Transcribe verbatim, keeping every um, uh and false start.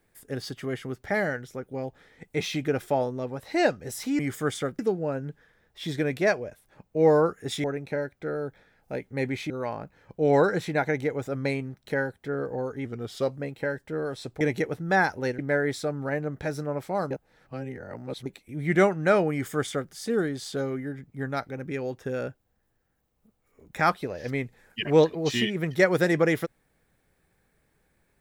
in a situation with parents, like, well, is she going to fall in love with him? Is he, when you first start, the one she's going to get with? Or is she a supporting character, like maybe she's on? Or is she not going to get with a main character or even a sub-main character, or support, going to get with Matt later? She marries some random peasant on a farm. You're almost like, you don't know when you first start the series, so you're you're not going to be able to calculate. I mean, yeah, will will she, she even get with anybody for?